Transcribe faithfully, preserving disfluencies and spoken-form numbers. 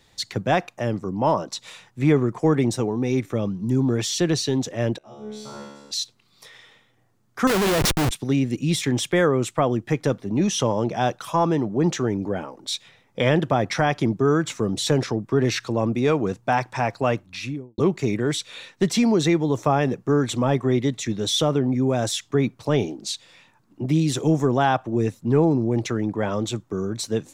Quebec and Vermont via recordings that were made from numerous citizens and other scientists. Currently, experts believe the eastern sparrows probably picked up the new song at common wintering grounds, and by tracking birds from central British Columbia with backpack-like geolocators, the team was able to find that birds migrated to the southern U S Great Plains. These overlap with known wintering grounds of birds that